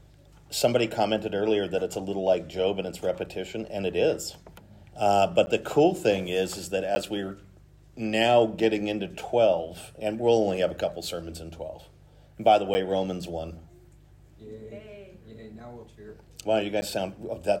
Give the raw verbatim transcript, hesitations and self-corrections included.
Somebody commented earlier that it's a little like Job in its repetition, and it is. Uh, but the cool thing is, is that as we're now getting into twelve, and we'll only have a couple sermons in twelve. And by the way, Romans one. Yay. Yay. Now we'll cheer. Wow, you guys sound... Oh, that